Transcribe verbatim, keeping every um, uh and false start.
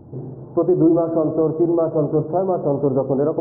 প্রতি দুই মাস অন্তর, তিন মাস অন্তর, ছয় মাস অন্তর যখন এরকম